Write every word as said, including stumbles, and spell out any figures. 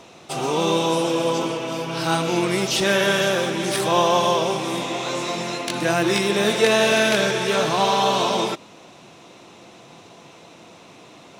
تو همونی که میخوام دلیل گریه ها